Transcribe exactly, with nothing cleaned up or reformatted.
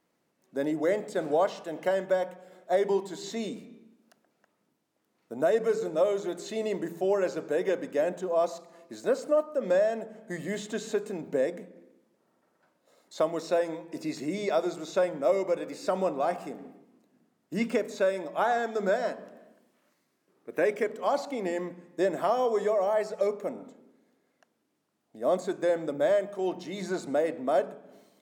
Then he went and washed and came back able to see. The neighbors and those who had seen him before as a beggar began to ask, "Is this not the man who used to sit and beg?" Some were saying, "It is he." Others were saying, "No, but it is someone like him." He kept saying, "I am the man." But they kept asking him, "Then how were your eyes opened?" He answered them, "The man called Jesus made mud